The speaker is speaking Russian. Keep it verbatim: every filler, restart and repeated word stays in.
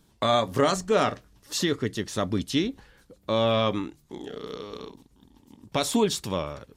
в разгар всех этих событий посольство